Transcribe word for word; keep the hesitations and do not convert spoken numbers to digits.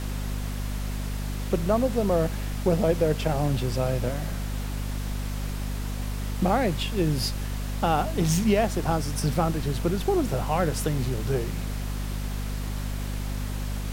But none of them are without their challenges either. Marriage is, uh, is yes, it has its advantages, but it's one of the hardest things you'll do.